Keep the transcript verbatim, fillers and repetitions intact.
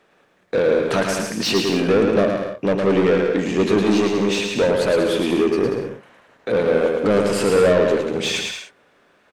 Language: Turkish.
e, taksitli şekilde Na Napoli'ye ücret ödeyecekmiş, bonservis ücreti. E, Galatasaray'a aldırtmış.